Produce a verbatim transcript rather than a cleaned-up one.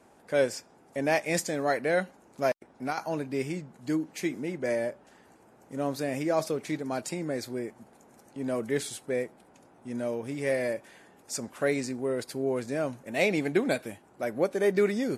Because in that instant right there, like, not only did he do treat me bad, you know what I'm saying, he also treated my teammates with, you know, disrespect. You know, he had some crazy words towards them, and they ain't even do nothing. Like, what did they do to you?